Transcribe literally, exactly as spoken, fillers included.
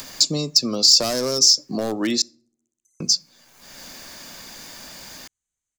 me to Messiah's more recent